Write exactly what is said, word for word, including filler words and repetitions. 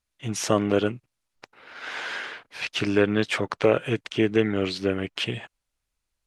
insanların fikirlerini çok da etki edemiyoruz demek ki.